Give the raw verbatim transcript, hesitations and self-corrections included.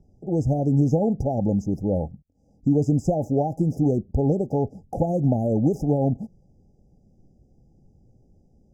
was having his own problems with Rome. He was himself walking through a political quagmire with Rome.